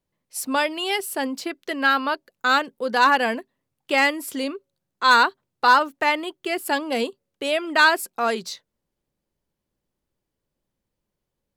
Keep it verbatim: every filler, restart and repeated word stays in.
स्मरणीय संक्षिप्त नामक आन उदाहरण कैन स्लिम आ पावपैनिक के सङ्गहि पेमडास अछि।